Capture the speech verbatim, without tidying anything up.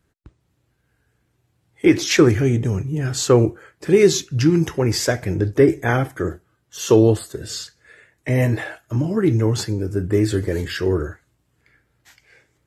Hey, it's Chili. How you doing? Yeah, so today is June twenty-second, the day after solstice. And I'm already noticing that the days are getting shorter.